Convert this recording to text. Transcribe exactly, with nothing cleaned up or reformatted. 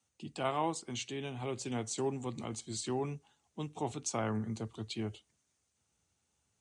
Die daraus entstehenden Halluzinationen wurden als Visionen und Prophezeiungen interpretiert.